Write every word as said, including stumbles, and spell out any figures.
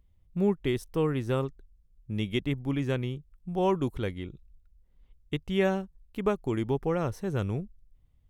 মোৰ টেষ্টৰ result negative বুলি জানি বৰ দুখ লাগিল। এতিয়া কিবা কৰিব পৰা আছে জানো?